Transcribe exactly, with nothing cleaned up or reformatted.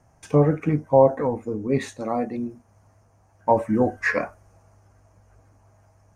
Historically part of the West Riding of Yorkshire.